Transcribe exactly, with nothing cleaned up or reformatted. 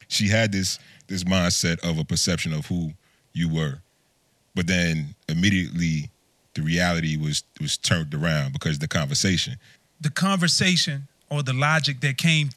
she had this this mindset of a perception of who you were, but then immediately the reality was was turned around because of the conversation. The conversation or the logic that came